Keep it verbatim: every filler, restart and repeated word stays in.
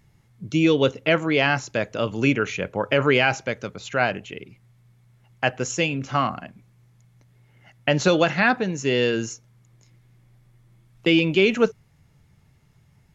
deal with every aspect of leadership or every aspect of a strategy at the same time. And so what happens is they engage with